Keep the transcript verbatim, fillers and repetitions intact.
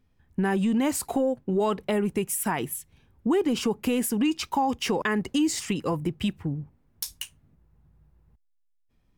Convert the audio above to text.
na UNESCO World Heritage Site wey dey showcase rich culture and history of the people.